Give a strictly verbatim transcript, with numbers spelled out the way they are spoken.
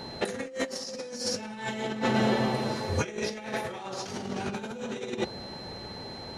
Christmas time with Jack Frost.